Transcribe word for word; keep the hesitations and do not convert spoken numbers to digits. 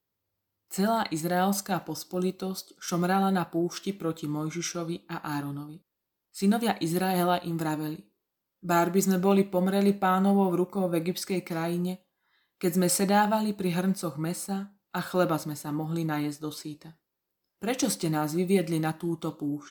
Celá izraelská pospolitosť šomrala na púšti proti Mojžišovi a Áronovi. Synovia Izraela im vraveli: Bár by sme boli pomreli Pánovou rukou v egyptskej krajine, keď sme sedávali pri hrncoch mesa a chleba sme sa mohli najesť dosýta. Prečo ste nás vyviedli na túto púšť?